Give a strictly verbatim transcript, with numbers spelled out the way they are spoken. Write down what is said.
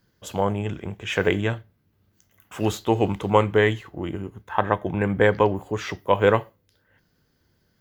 العثماني الإنكشارية، في وسطهم تومان باي ويتحركوا من إمبابة ويخشوا القاهرة.